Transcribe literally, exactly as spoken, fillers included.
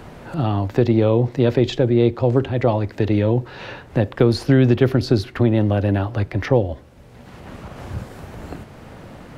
uh, video, the F H W A culvert hydraulic video that goes through the differences between inlet and outlet control.